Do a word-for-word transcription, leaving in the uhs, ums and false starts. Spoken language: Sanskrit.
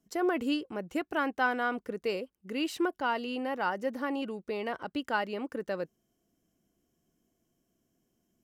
पचमढी मध्यप्रान्तानां कृते ग्रीष्मकालीनराजधानीरूपेण अपि कार्यं कृतवती।